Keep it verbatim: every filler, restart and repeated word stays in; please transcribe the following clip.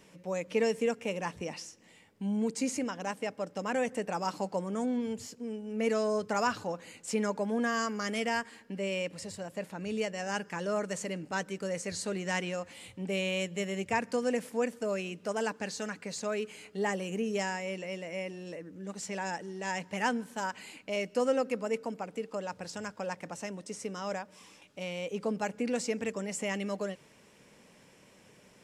Pues quiero deciros que gracias. Muchísimas gracias por tomaros este trabajo como no un mero trabajo, sino como una manera de, pues eso, de hacer familia, de dar calor, de ser empático, de ser solidario, de, de dedicar todo el esfuerzo y todas las personas que sois, la alegría, el, el, el, lo que sé, la, la esperanza, eh, todo lo que podéis compartir con las personas con las que pasáis muchísimas horas eh, y compartirlo siempre con ese ánimo, con el